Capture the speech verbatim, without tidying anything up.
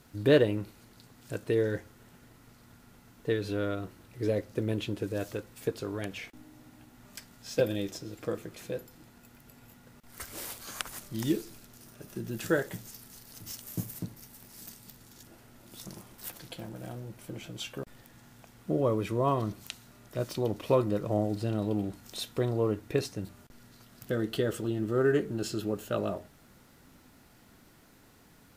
betting that there there's a exact dimension to that that fits a wrench. seven eighths is a perfect fit. Yep, that did the trick. So put the camera down and finish unscrewing. Oh, I was wrong. That's a little plug that holds in a little spring-loaded piston. Very carefully inverted it, and this is what fell out.